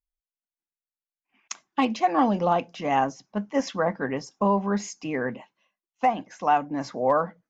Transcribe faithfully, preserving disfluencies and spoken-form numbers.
I generally like jazz, but this record is oversteered. Thanks, Loudness War.